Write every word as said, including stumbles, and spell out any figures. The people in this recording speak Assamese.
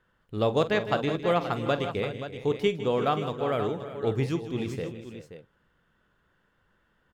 লগতে ফাদিল কৰা সাংবাদিকে সঠিক দৰদাম নকৰাৰো অভিযোগ তুলিছে।